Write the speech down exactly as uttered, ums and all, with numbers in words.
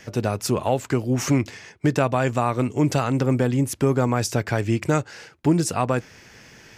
hatte dazu aufgerufen. Mit dabei waren unter anderem Berlins Bürgermeister Kai Wegner, Bundesarbeit